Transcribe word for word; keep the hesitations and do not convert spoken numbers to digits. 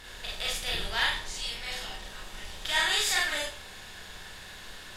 este lugar? Sí, mejor. ¿Qué habéis aprendido?